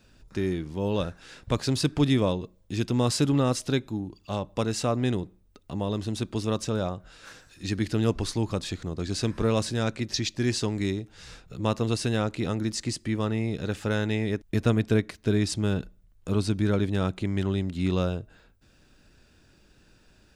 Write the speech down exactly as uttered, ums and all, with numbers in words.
Ty vole. Pak jsem se podíval, že to má sedmnáct tracků a padesát minut a málem jsem se pozvracel já, že bych to měl poslouchat všechno. Takže jsem projel asi nějaký tři čtyři songy, má tam zase nějaký anglicky zpívaný refrény, je, je tam i track, který jsme rozebírali v nějakým minulým díle.